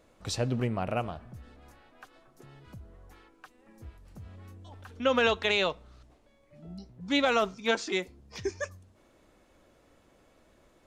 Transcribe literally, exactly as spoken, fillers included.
Que sea tu prima Rama. No me lo creo. ¡Viva los dioses!